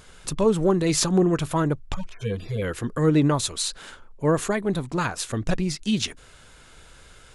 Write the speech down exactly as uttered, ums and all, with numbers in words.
Suppose one day someone were to find a potsherd here from early Knossos, or a fragment of glass from Pepys' Egypt.